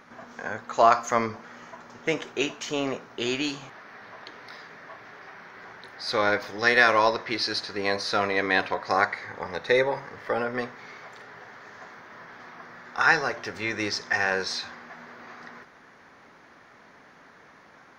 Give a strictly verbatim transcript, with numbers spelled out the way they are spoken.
a clock from, I think, eighteen eighty. So I've laid out all the pieces to the Ansonia mantle clock on the table in front of me. I like to view these as